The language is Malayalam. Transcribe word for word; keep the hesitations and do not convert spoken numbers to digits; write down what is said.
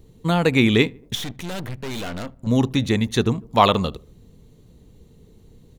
കർണാടകയിലെ ഷിഡ്ലഘട്ടയിലാണ് മൂർത്തി ജനിച്ചതും വളർന്നതും.